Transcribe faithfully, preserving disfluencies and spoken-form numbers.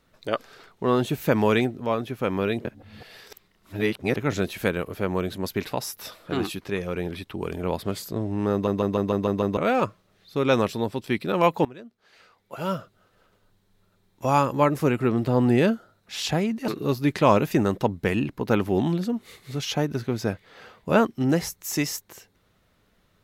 Ja. Hvordan en tjuefem-åring var en tjuefem-åring. Det er ikke kanskje en tjuefem-åring som har spilt fast, eller tjuetre-åring eller tjueto-åring eller hva som helst. Dan, dan, dan, dan, dan, dan. Ja, så Lennartson har fått fyken, ja. Hva kommer inn? Åja, hva var den forrige klubben til han nye? Skeid, ja. Altså, de klarer å finne en tabell på telefonen, liksom. Så Skeid, det skal vi se. Åja, nest sist